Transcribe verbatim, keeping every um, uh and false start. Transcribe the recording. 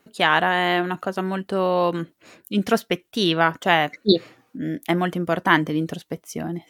Chiara, è una cosa molto, mhmm, introspettiva, cioè, Sì. mhmm, è molto importante l'introspezione.